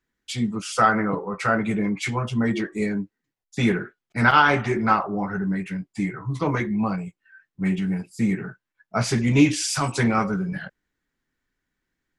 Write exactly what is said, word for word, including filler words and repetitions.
she was signing or trying to get in. She wanted to major in theater. And I did not want her to major in theater. Who's going to make money majoring in theater? I said, you need something other than that.